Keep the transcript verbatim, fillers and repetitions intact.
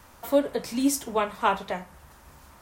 suffered at least one heart attack.